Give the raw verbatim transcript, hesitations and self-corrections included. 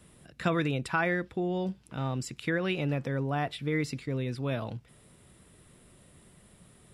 cover the entire pool um, securely, and that they're latched very securely as well.